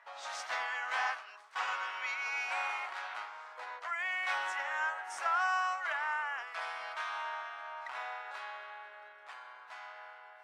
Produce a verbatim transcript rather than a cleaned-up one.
She's standing right in front of me. Break down, it's alright.